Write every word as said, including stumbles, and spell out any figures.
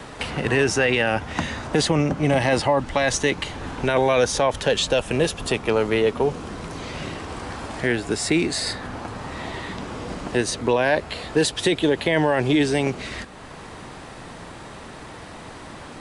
It is a, uh, this one, you know, has hard plastic, not a lot of soft touch stuff in this particular vehicle. Here's the seats. It's black. This particular camera I'm using